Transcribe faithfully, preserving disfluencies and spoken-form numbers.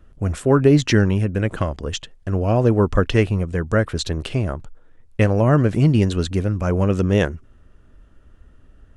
When four days' journey had been accomplished, and while they were partaking of their breakfast in camp, an alarm of Indians was given by one of the men.